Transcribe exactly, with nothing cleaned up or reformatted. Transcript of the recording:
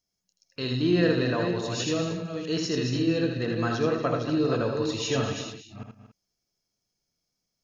El líder de la oposición es el líder del mayor partido de la oposición.